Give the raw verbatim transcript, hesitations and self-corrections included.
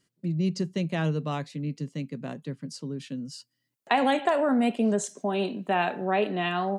you need to think out of the box. You need to think about different solutions. I like that we're making this point that right now